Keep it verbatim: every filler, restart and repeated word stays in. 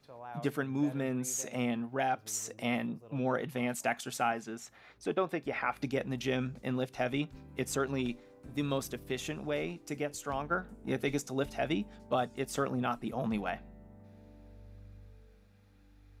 different movements and reps and more advanced exercises. So I don't think you have to get in the gym and lift heavy. It's certainly the most efficient way to get stronger, I think, is to lift heavy, but it's certainly not the only way.